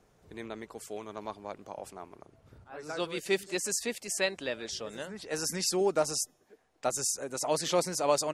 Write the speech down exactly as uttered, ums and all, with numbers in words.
wir nehmen da ein Mikrofon und dann machen wir halt ein paar Aufnahmen. Dann. Also so wie fifty, das ist fifty Cent Level schon, ne? Es ist nicht, es ist nicht so, dass es, dass es das ausgeschlossen ist, aber es ist auch